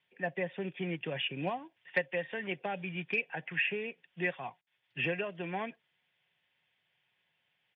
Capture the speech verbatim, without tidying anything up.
la personne qui nettoie chez moi, cette personne n'est pas habilitée à toucher des rats. Je leur demande